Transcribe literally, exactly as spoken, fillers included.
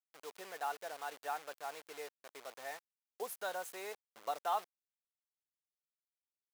जोखिम में डालकर हमारी जान बचाने के लिए प्रतिबद्ध हैं, उस तरह से बर्ताव